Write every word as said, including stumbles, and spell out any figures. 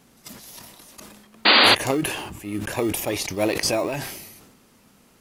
Code for you code-faced relics out there.